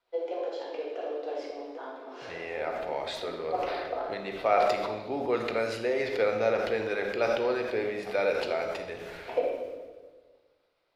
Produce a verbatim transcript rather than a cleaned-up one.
Nel tempo c'è anche il traduttore simultaneo. E a posto allora. Quindi parti con Google Translate per andare a prendere Platone per visitare Atlantide.